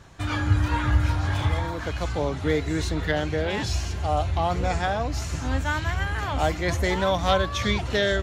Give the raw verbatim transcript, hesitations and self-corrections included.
Along with a couple of Grey Goose and Cranberries uh, on the house. Who's on the house? I guess they know how to treat their